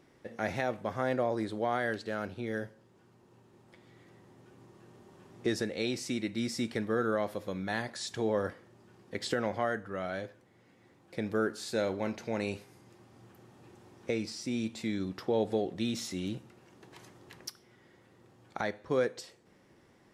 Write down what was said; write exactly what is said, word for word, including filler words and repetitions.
I have behind all these wires down here is an A C to D C converter off of a Maxtor external hard drive. Converts uh, one twenty A C to twelve volt D C. I put